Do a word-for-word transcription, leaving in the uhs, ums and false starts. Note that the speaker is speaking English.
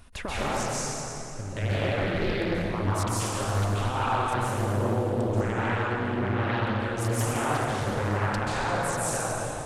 thrice. And then the monster